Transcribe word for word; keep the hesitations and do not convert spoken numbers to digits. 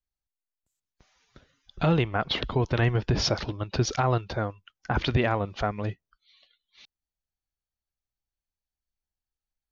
Early maps record the name of this settlement as Allentown, after the Allen family.